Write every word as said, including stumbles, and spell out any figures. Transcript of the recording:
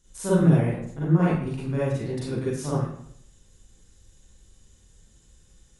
some merit and might be converted into a good sign.